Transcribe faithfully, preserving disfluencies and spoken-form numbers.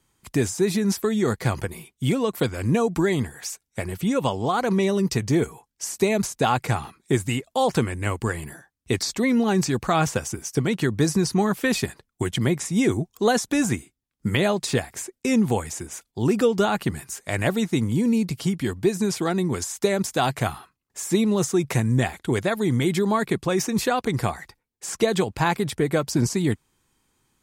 Decisions for your company. You look for the no-brainers. And if you have a lot of mailing to do, Stamps dot com is the ultimate no-brainer. It streamlines your processes to make your business more efficient, which makes you less busy. Mail checks, invoices, legal documents, and everything you need to keep your business running with Stamps dot com. Seamlessly connect with every major marketplace and shopping cart. Schedule package pickups and see your